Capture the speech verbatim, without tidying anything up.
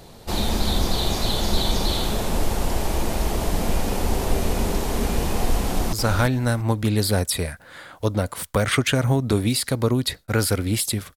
Загальна мобілізація. Однак в першу чергу до війська беруть резервістів,